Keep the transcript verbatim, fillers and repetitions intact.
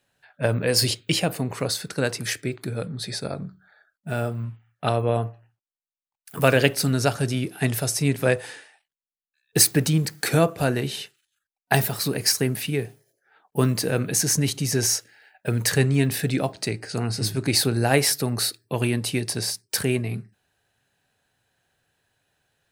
Ähm, also ich ich habe vom CrossFit relativ spät gehört, muss ich sagen. Ähm, aber war direkt so 'ne Sache, die einen fasziniert, weil es bedient körperlich einfach so extrem viel. Und, ähm, es ist nicht dieses, ähm, Trainieren für die Optik, sondern es ist Mhm. wirklich so leistungsorientiertes Training.